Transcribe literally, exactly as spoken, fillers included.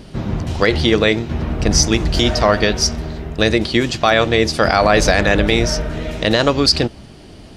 Great healing, can sleep key targets, landing huge bio nades for allies and enemies, and Nano Boost can